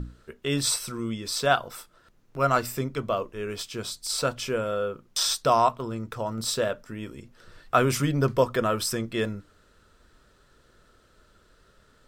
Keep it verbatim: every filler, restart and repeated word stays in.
is through yourself. When I think about it, it's just such a startling concept, really. I was reading the book and I was thinking,